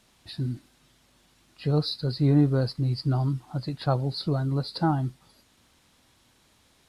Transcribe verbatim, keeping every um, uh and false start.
Just as the universe needs none as it travels through endless time.